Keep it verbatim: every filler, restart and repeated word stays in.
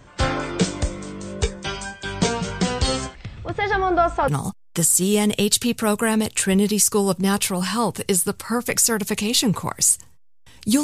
Você já mandou só... The C N H P program at Trinity School of Natural Health is the perfect certification course.